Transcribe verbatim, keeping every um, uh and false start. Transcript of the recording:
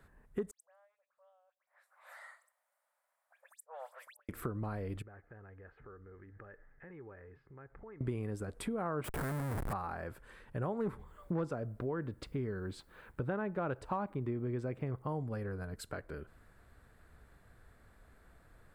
It's for my age back then, I guess, for a movie. But anyways, my point being is that two hours turned five, and only was I bored to tears, but then I got a talking to because I came home later than expected.